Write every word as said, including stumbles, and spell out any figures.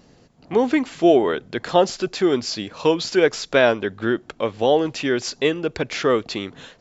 Moving forward, the constituency hopes to expand the group of volunteers in the patrol team